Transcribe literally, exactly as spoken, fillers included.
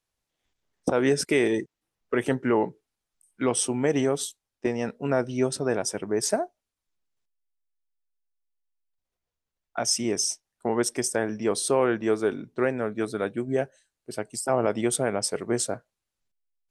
¿Sabías que, por ejemplo, los sumerios tenían una diosa de la cerveza? Así es. Como ves que está el dios sol, el dios del trueno, el dios de la lluvia, pues aquí estaba la diosa de la cerveza.